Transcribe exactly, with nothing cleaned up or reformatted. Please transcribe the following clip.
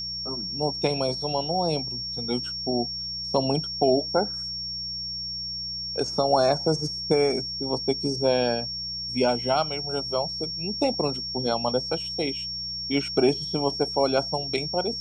Não tem mais uma, não lembro, entendeu? Tipo, são muito poucas. São essas, e se, se você quiser viajar mesmo de avião, você não tem pra onde correr, é uma dessas três. E os preços, se você for olhar, são bem parecidos.